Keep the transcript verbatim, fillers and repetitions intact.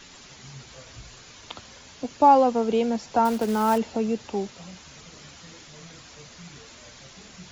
упала во время станда на альфа youtube